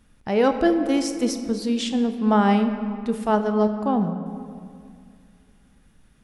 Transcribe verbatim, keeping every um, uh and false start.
I open this disposition of mine to Father Lacombe.